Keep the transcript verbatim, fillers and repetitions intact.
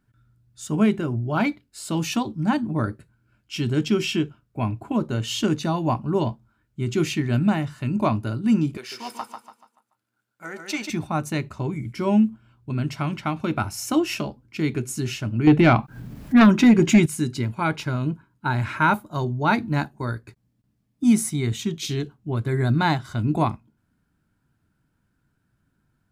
所谓的 wide social network 指的就是广阔的社交网络，也就是人脉很广的另一个说法。而这句话在口语中，我们常常会把 social 这个字省略掉，让这个句子简化成 I have a wide network， 意思也是指我的人脉很广。